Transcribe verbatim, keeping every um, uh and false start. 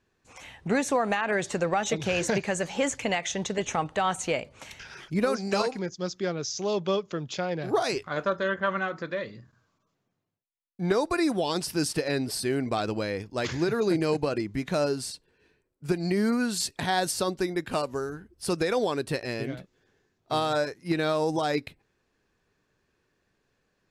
Bruce Ohr matters to the Russia case because of his connection to the Trump dossier. You don't Those know documents must be on a slow boat from China. Right. I thought they were coming out today. Nobody wants this to end soon, by the way. Like, literally nobody, because the news has something to cover, so they don't want it to end. Yeah. Uh, you know, like,